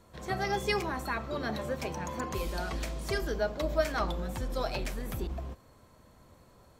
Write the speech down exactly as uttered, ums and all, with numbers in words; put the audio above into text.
像这个绣花纱布呢，它是非常特别的，袖子的部分呢，我们是做 A 字形。